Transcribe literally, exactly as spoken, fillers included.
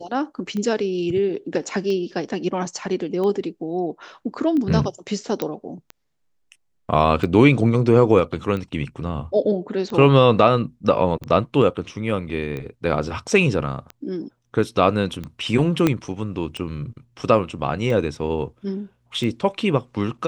잖아? 그 빈자리를, 그러니까 자기가 딱 일어나서 자리를 내어드리고, 뭐 그런 문화가 음. 좀 비슷하더라고. 아, 그 노인 공경도 하고 약간 그런 느낌이 있구나. 어, 어, 그래서, 그러면 나는, 나, 어, 난 또 약간 중요한 게 내가 아직 학생이잖아. 음, 그래서 나는 좀 비용적인 부분도 좀 부담을 좀 많이 해야 돼서 음. 혹시 터키 막 물가